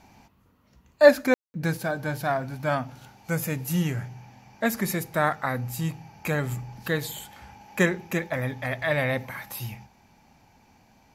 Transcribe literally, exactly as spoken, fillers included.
Est-ce que de sa, de sa, de, dans, dans ses dires, est-ce que cette star a dit qu'elle qu'elle, qu'elle, qu'elle, elle, elle, elle allait partir?